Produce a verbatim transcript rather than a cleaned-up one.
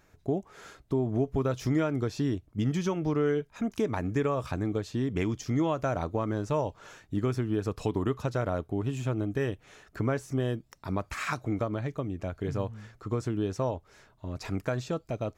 또 무엇보다 중요한 것이 민주정부를 함께 만들어가는 것이 매우 중요하다라고 하면서 이것을 위해서 더 노력하자라고 해주셨는데 그 말씀에 아마 다 공감을 할 겁니다. 그래서 음. 그것을 위해서 어, 잠깐 쉬었다가